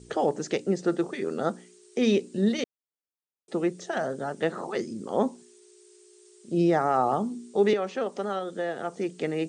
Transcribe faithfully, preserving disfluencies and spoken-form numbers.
demokratiska institutioner i auktoritära regimer. Ja, och vi har kört den här artikeln i